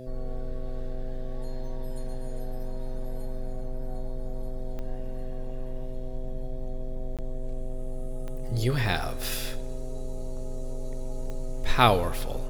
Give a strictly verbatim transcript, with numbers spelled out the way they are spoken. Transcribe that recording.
You have powerful